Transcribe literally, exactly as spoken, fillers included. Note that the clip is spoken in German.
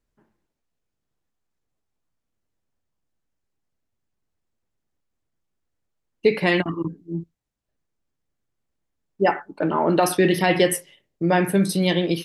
Die Kellnerin. Ja, genau. Und das würde ich halt jetzt mit meinem fünfzehnjährigen Ich